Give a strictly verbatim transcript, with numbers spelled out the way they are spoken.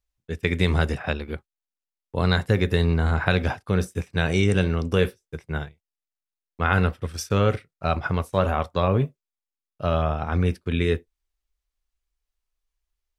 بتقديم هذه الحلقة، وأنا أعتقد أنها حلقة حتكون استثنائية لأنه الضيف استثنائي. معنا بروفيسور محمد صالح عرطاوي، عميد كلية